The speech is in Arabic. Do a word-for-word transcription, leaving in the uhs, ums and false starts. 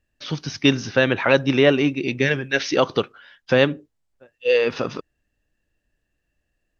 سوفت سكيلز، فاهم الحاجات دي اللي هي الايه الجانب النفسي اكتر، فاهم. آه، ف- ف-